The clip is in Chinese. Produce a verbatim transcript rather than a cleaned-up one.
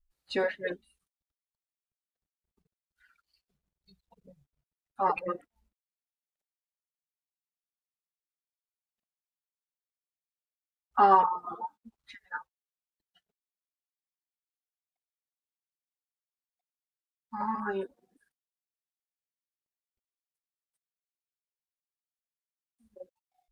就是啊，啊，啊，有